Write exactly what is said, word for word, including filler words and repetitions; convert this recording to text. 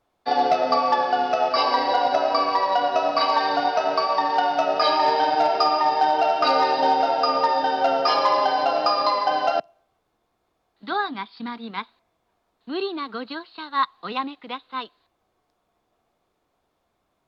ドアが閉まります。無理なご乗車はおやめください。